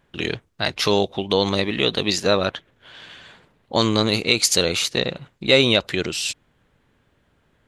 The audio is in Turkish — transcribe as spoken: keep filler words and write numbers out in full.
oluyor. Yani çoğu okulda olmayabiliyor da bizde var. Ondan ekstra işte yayın yapıyoruz.